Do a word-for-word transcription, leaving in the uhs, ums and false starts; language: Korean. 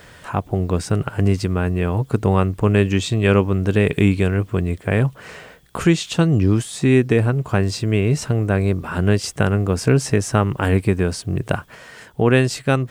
다 본 것은 아니지만요. 그동안 보내주신 여러분들의 의견을 보니까요. 크리스천 뉴스에 대한 관심이 상당히 많으시다는 것을 새삼 알게 되었습니다. 오랜 시간